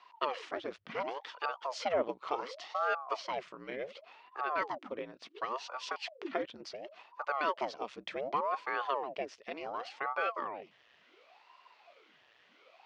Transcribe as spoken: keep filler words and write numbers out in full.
In front of panic at considerable cost, the safe removed, and another put in its place of such potency that the makers offered to indemnify him against any loss from burglary.